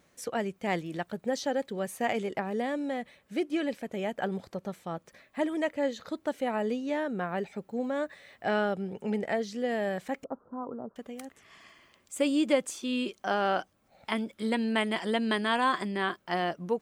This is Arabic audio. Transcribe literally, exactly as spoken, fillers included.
السؤال التالي: لقد نشرت وسائل الإعلام فيديو للفتيات المختطفات، هل هناك خطة فعالية مع الحكومة من أجل فك أسر هؤلاء الفتيات؟ سيدتي، أن لما لما نرى أن